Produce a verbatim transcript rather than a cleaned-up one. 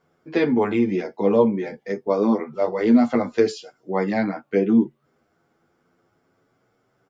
En Bolivia, Colombia, Ecuador, la Guayana Francesa, Guayana, Perú.